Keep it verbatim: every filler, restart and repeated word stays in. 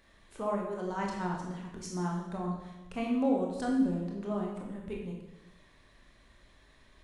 Florrie, with a light heart and a happy smile, had gone. Came Maud, sunburned and glowing from her picnic.